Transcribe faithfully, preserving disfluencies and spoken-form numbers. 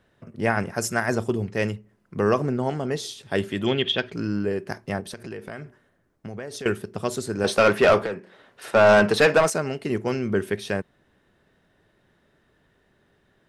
يعني حاسس ان انا عايز اخدهم تاني، بالرغم ان هم مش هيفيدوني بشكل تع- يعني بشكل فاهم مباشر في التخصص اللي هشتغل فيه او كده. فانت شايف ده مثلا ممكن يكون بيرفكشن؟